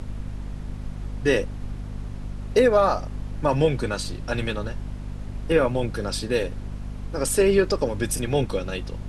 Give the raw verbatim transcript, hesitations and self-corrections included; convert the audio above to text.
で、絵は、まあ文句なし、アニメのね。絵は文句なしで、なんか声優とかも別に文句はないと。